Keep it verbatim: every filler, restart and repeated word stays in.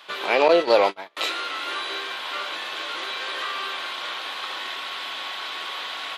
Finally, Little Mac.